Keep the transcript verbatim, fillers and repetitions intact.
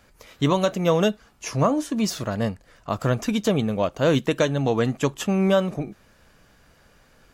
이번 같은 경우는 중앙 수비수라는 아, 그런 특이점이 있는 것 같아요. 이때까지는 뭐 왼쪽 측면 공...